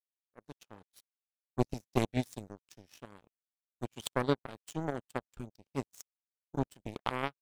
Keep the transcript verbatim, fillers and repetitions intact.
of the charts with his debut single Too Shy, which was followed by two more top twenty hits, Who to Be Are